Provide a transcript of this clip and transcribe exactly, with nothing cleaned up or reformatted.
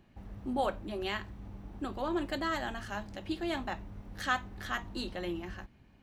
บทอย่างเงี้ยหนูก็ว่ามันก็ได้แล้วนะคะแต่พี่ก็ยังแบบคัดคัดอีกอะไรอย่างเงี้ยค่ะ